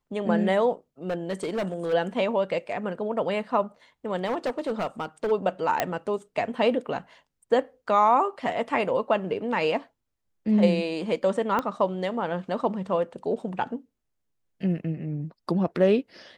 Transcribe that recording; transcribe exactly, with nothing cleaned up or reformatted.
Nhưng mà Ừm. nếu mình nó chỉ là một người làm theo thôi, kể cả mình có muốn đồng ý hay không. Nhưng mà nếu mà trong cái trường hợp mà tui bật lại mà tui cảm thấy được là sếp có thể thay đổi quan điểm này á, Ừm. thì thì tôi sẽ nói, còn không nếu mà nếu không thì thôi, tôi cũng không rảnh. Ừm, ừm, ừm, cũng hợp lý.